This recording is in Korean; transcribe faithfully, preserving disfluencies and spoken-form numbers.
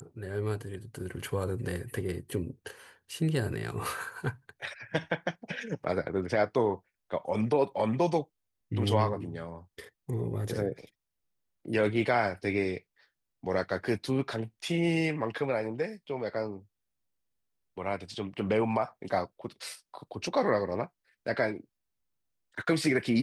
레알 마드리드를 좋아하는데 되게 좀 신기하네요. 맞아요. 근데 제가 또, 그 언더, 언더독 좀 음, 좋아하거든요. 어, 그래서 맞아요. 여기가 되게, 뭐랄까, 그 두 강팀만큼은 아닌데, 좀 약간, 뭐라 해야 되지? 좀, 좀 매운맛? 그러니까, 고, 그 고춧가루라 그러나? 약간, 가끔씩 이렇게